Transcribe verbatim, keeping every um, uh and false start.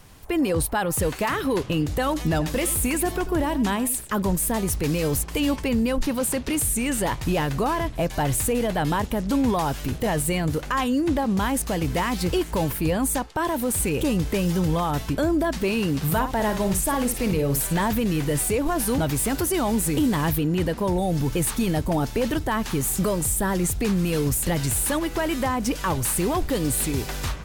Pneus para o seu carro? Então não precisa procurar mais. A Gonçalves Pneus tem o pneu que você precisa e agora é parceira da marca Dunlop, trazendo ainda mais qualidade e confiança para você. Quem tem Dunlop anda bem. Vá para a Gonçalves Pneus, na Avenida Cerro Azul novecentos e onze e na Avenida Colombo, esquina com a Pedro Taques. Gonçalves Pneus, tradição e qualidade ao seu alcance.